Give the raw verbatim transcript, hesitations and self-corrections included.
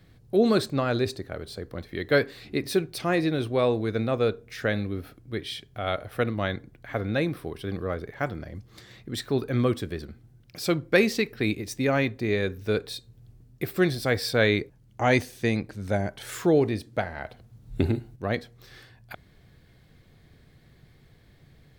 almost nihilistic, I would say, point of view. It, go, it sort of ties in as well with another trend with which uh, a friend of mine had a name for, which I didn't realize it had a name. It was called emotivism. So basically, it's the idea that if, for instance, I say, I think that fraud is bad, mm-hmm. right?